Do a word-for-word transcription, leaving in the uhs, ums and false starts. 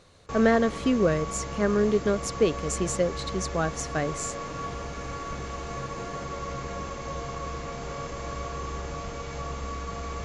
A man of few words, Cameron did not speak as he searched his wife's face.